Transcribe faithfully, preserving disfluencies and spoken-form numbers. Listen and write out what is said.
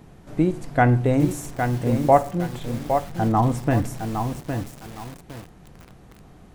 Speech contains, contains important, important announcements, announcements, announcements.